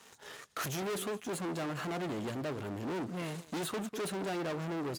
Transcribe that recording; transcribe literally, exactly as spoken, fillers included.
그 중에 소득주 성장을 하나를 얘기한다 그러면은 네. 이 소득주 성장이라고 하는 것은